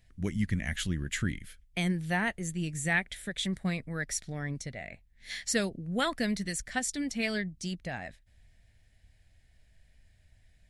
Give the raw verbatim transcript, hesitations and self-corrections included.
what you can actually retrieve. And that is the exact friction point we're exploring today. So welcome to this custom-tailored deep dive.